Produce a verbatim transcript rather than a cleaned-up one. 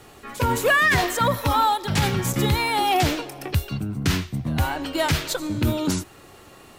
Trying so hard to understand. I've got to know.